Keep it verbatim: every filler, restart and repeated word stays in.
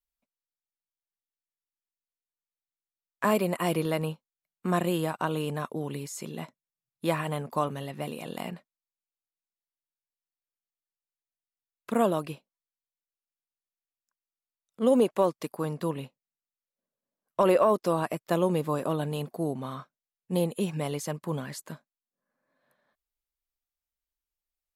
Äidin äidilleni, Maria Alina Uliissille ja hänen kolmelle veljelleen. Prologi. Lumi poltti kuin tuli. Oli outoa, että lumi voi olla niin kuumaa, niin ihmeellisen punaista.